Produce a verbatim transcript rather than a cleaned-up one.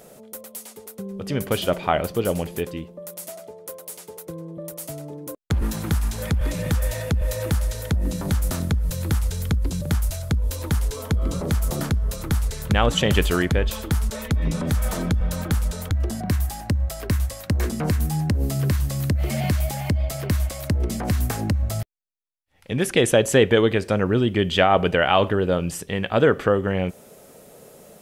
Let's even push it up higher. Let's put it at one fifty. Now let's change it to repitch. In this case, I'd say Bitwig has done a really good job with their algorithms in other programs.